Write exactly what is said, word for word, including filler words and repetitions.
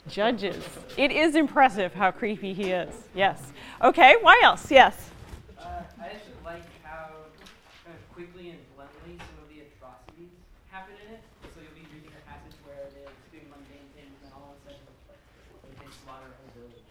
Judges. It is impressive how creepy he is. Yes. Okay, why else? Yes? Uh, I actually like how kind of quickly and bluntly some of the atrocities happen in it. So you'll be reading a passage where they're doing mundane things, and then all of a sudden they slaughter a whole village.